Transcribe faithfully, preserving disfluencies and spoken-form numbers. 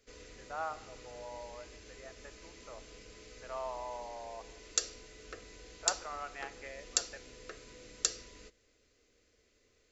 età, dopo l'esperienza e tutto, però tra l'altro non ho neanche una